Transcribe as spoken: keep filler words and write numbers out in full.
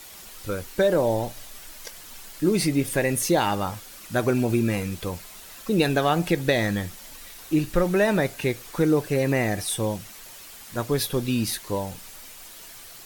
però lui si differenziava da quel movimento, quindi andava anche bene. Il problema è che quello che è emerso da questo disco